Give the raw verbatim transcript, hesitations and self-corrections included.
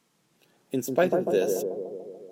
In spite of this,